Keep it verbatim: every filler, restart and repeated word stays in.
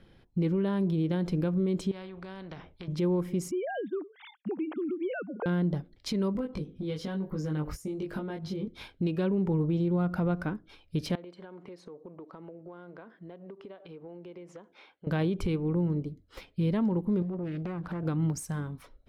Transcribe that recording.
ne lulangirira nti gavumenti ya Uganda eggyewo ofiisi mu bitundu bya Buganda. Kino Obote yakyanukuza na kusindika magye ne galumba olubiri lwa Kabaka ekyaleetera Muteesa okudduka mu ggwanga n'addukira e Bungereza ng'ayita e Burundi era mu lukumi mu lwenda nkaaga mu musanvu.